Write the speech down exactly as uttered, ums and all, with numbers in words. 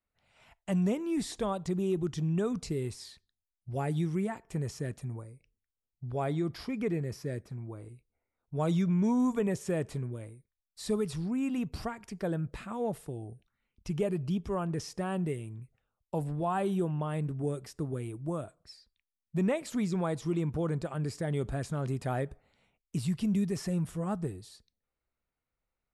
And then you start to be able to notice why you react in a certain way, why you're triggered in a certain way, why you move in a certain way. So it's really practical and powerful to get a deeper understanding of why your mind works the way it works. The next reason why it's really important to understand your personality type is you can do the same for others.